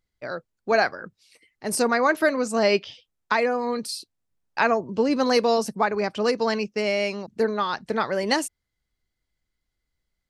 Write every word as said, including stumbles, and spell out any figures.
or whatever. And so my one friend was like, I don't, I don't believe in labels. Like, why do we have to label anything? They're not, they're not really necessary.